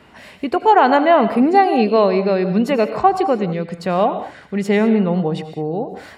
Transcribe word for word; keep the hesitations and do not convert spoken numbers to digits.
이 똑바로 안 하면 굉장히 이거, 이거 문제가 커지거든요. 그쵸? 우리 재영님 너무 멋있고.